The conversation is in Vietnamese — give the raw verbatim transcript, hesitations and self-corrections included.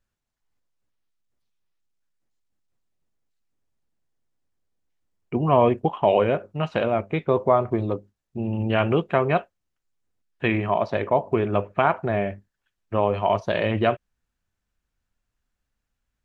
Đúng rồi, quốc hội á, nó sẽ là cái cơ quan quyền lực ừ, nhà nước cao nhất, thì họ sẽ có quyền lập pháp nè, rồi họ sẽ giám